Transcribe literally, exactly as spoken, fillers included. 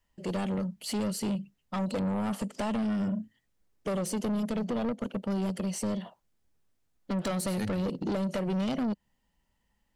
retirarlo, sí o sí, aunque no afectara, pero sí tenían que retirarlo porque podía crecer. Entonces, Sí. pues la intervinieron